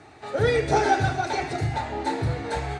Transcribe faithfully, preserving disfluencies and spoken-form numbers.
Return of the